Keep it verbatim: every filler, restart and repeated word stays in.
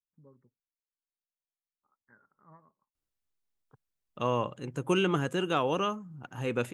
برضو. اه. اه، انت كل ما هترجع ورا هيبقى